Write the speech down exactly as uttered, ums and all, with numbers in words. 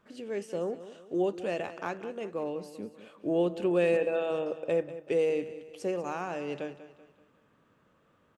de diversão, o outro era agronegócio, o outro era, é, é, sei lá, era